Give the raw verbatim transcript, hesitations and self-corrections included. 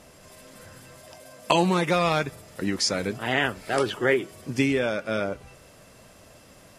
Oh my God. Are you excited? I am. That was great. The, uh, uh,